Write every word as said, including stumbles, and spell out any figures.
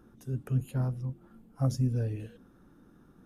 aplicado às ideias